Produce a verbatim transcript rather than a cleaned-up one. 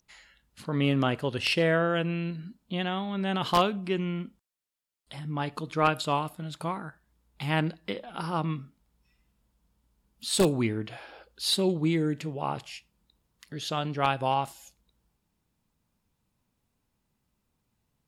for me and Michael to share, and, you know, and then a hug, and and Michael drives off in his car. And it, um, so weird. So weird to watch your son drive off